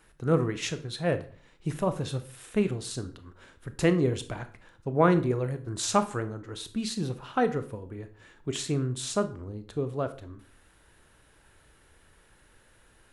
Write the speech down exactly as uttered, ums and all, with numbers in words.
The notary shook his head. He thought this a fatal symptom, for ten years back the wine dealer had been suffering under a species of hydrophobia which seemed suddenly to have left him.